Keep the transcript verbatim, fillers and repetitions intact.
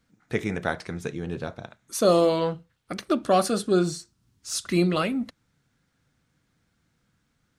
picking the practicums that you ended up at? So I think the process was streamlined.